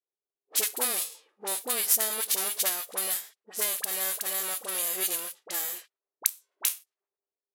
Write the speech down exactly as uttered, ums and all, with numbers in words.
Kikumi bw'okubisaamu kimu kyakuna zenkanankana amakumi abiri mu ttaano.